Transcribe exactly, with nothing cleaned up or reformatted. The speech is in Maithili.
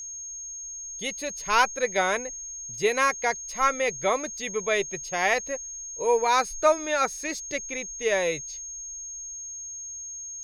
किछु छात्रगण जेना कक्षामे गम चिबबैत छथि ओ वास्तवमे अशिष्ट कृत्य अछि।